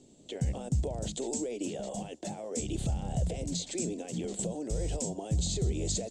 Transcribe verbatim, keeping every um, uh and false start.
On Barstool Radio on Power eighty-five and streaming on your phone or at home on Sirius at